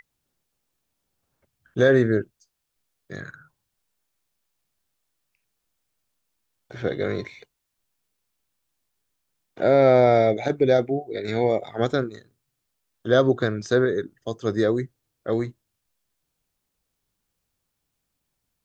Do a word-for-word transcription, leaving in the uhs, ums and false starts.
لاري بيرد. يعني اتفاق جميل. أه بحب لعبه، يعني هو عامة يعني لعبه كان سابق الفترة دي أوي أوي.